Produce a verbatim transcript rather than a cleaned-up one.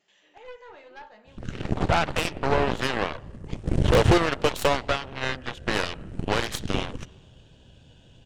Every time when you laugh at me, about eight below zero. So if we were to put salt down here, it'd just be a waste of